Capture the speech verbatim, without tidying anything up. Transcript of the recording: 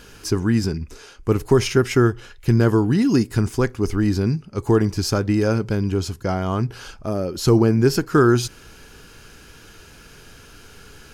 to reason. But of course, Scripture can never really conflict with reason, according to Saadia ben Joseph Gaion. Uh, so when this occurs,